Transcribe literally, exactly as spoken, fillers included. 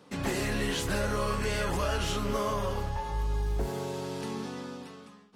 Тебе лишь здоровье важно.